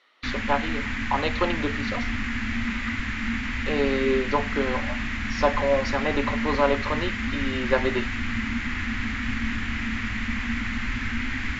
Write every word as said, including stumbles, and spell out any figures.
sur Paris en électronique de puissance. Et donc euh, ça concernait des composants électroniques. Ils avaient des